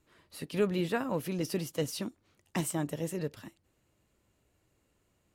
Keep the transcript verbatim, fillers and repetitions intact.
ce qui l'obligea, au fil des sollicitations, à s'y intéresser de près.